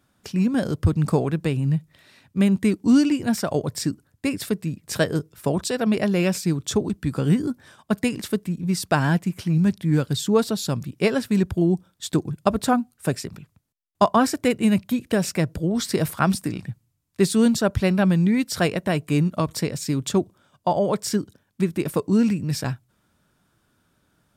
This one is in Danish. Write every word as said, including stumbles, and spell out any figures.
klimaet på den korte bane. Men det udligner sig over tid. Dels fordi træet fortsætter med at lagre C O to i byggeriet, og dels fordi vi sparer de klimadyre ressourcer, som vi ellers ville bruge, stål og beton for eksempel. Og også den energi, der skal bruges til at fremstille det. Desuden så planter man nye træer, der igen optager C O to, og over tid vil det derfor udligne sig.